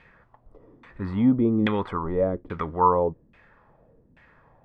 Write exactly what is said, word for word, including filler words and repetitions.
is you being able to react to the world